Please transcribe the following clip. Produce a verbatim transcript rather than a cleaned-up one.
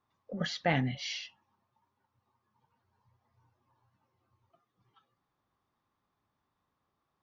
or Spanish.